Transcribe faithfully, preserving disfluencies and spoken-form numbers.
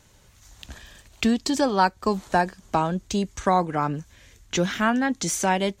Due to the lack of bug bounty program, Johanna decided